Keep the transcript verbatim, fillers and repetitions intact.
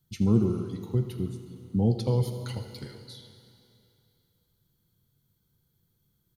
murderer equipped with Molotov cocktails.